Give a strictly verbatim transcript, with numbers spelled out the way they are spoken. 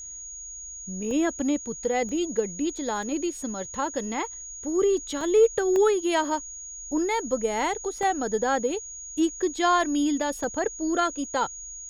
में अपने पुत्तरै दी गड्डी चलाने दी समर्था कन्नै पूरी चाल्ली टऊ होई गेआ हा! उ'न्नै बगैर कुसै मददा दे इक ज्हार मील दा सफर पूरा कीता!